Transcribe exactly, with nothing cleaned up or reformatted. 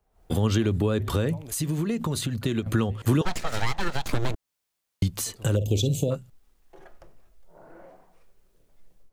Ranger le bois est prêt. Si vous voulez consulter le plan, vous le retrouverez dans votre magasin. À la prochaine fois.